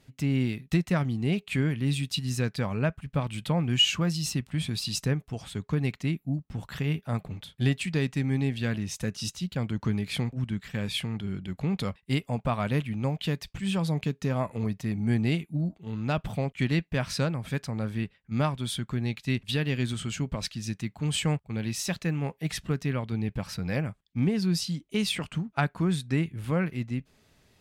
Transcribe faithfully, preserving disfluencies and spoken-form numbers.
était déterminé que les utilisateurs, la plupart du temps, ne choisissaient plus ce système pour se connecter ou pour créer un compte. L'étude a été menée via les statistiques hein, de connexion ou de création de, de comptes, et en parallèle, une enquête, plusieurs enquêtes terrain ont été menées où on apprend que les personnes, en fait, en avaient marre de se connecter via les réseaux sociaux parce qu'ils étaient conscients qu'on allait certainement exploiter leurs données personnelles, mais aussi et surtout à cause des vols et des